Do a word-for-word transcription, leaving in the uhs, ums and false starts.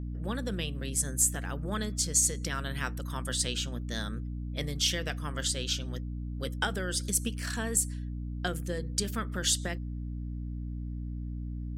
one of the main reasons that I wanted to sit down and have the conversation with them and then share that conversation with, with others is because of the different perspectives